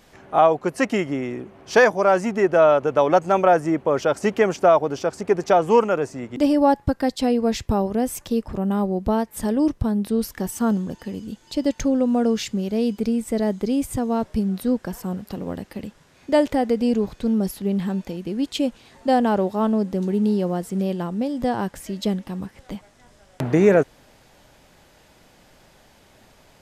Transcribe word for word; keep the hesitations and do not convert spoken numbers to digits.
او که څه کیږي شی خو راځي دی د دولت نه هم راځي په شخصي کې هم شته خو د شخصي کې د چا زور نه رسیږي. د هیواد په کچه یوه شپه ورځ کې کرونا وبا څلور پنځوس کسان مړه کړي دي چې د ټولو مړو شمیره یې درې زره درې سوه پنځو کسانو ته لوړه کړې. دلته د دې روغتون مسؤلین هم تاییدوي چې د ناروغانو د مړینې یوازینی لامل د اکسیجن کمښت دی. ډېره